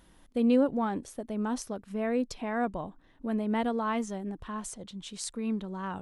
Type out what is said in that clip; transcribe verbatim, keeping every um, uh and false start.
They knew at once that they must look very terrible when they met Eliza in the passage and she screamed aloud.